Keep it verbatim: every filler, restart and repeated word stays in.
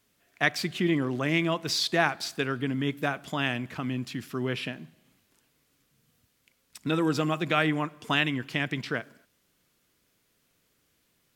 executing or laying out the steps that are going to make that plan come into fruition. In other words, I'm not the guy you want planning your camping trip.